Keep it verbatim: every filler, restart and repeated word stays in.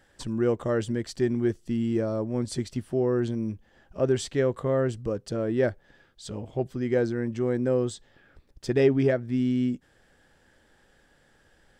some real cars mixed in with the uh, one sixty-fours and other scale cars. But uh, yeah, so hopefully you guys are enjoying those. Today we have the